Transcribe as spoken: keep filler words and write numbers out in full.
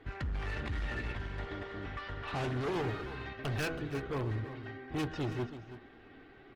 Hallo und herzlich willkommen. Hier zieht sich